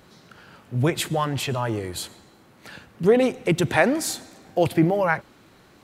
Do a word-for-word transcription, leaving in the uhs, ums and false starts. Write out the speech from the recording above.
Which one should I use? Really, it depends, or to be more accurate,